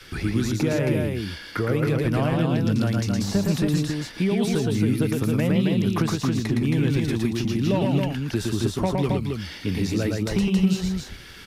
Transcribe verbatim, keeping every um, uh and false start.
He was gay. Growing up in Ireland in the nineteen seventies, he also knew that for many in the Christian community to which he belonged, this was a problem. In his late teens,